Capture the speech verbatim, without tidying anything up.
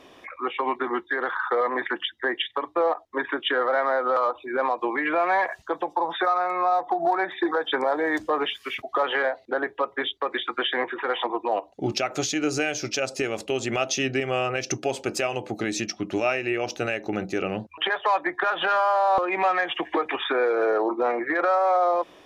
защото дебютирах, мисля, че две хиляди и четвърта. Мисля, че е време да си взема довиждане като професионален футболист и вече, нали, бъдещето ще покаже дали пътищата ще ни се срещнат отново. Очакваш ли да вземеш участие в този матч и да има нещо по-специално покрай всичко това или още не е коментирано? Честно да ти кажа, има нещо, което се организира.